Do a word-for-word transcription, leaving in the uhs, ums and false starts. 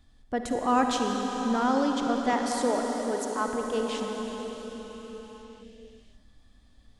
But to Archie, knowledge of that sort was obligation.